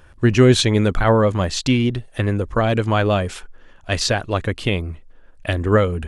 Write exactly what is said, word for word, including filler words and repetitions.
Rejoicing in the power of my steed and in the pride of my life, I sat like a king, and rode.